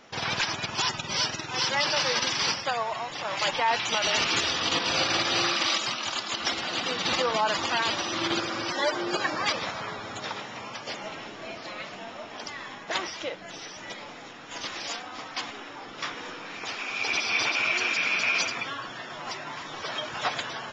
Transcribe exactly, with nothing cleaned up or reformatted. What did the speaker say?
My grandmother used to sew also, my dad's mother. She used to do a lot of crafts. Baskets.